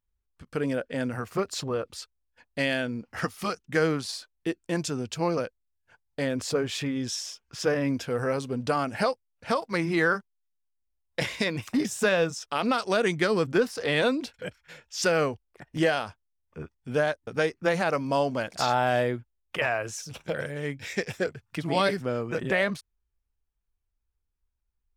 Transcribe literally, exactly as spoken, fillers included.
putting it in, her foot slips and her foot goes into the toilet. And so she's saying to her husband, Don, help, help me here. And he says, I'm not letting go of this end. So yeah, that they, they had a moment. I guess. His wife, moment, the yeah. damn